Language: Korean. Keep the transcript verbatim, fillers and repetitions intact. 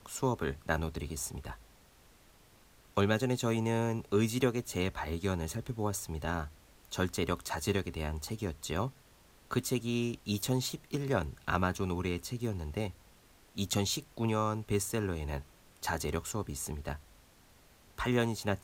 수업을 나눠드리겠습니다. 얼마 전에 저희는 의지력의 재발견을 살펴보았습니다. 절제력, 자제력에 대한 책이었죠. 그 책이 이천십일 년 아마존 올해의 책이었는데 이천십구 년 베스트셀러에는 자제력 수업이 있습니다. 팔 년이 지났지만